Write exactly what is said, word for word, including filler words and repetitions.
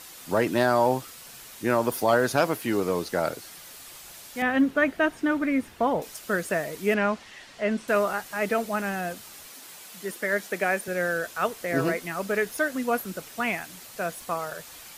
right now, you know, the Flyers have a few of those guys. Yeah, and like that's nobody's fault per se, you know, and so I, I don't want to disparage the guys that are out there mm-hmm. right now, but it certainly wasn't the plan thus far.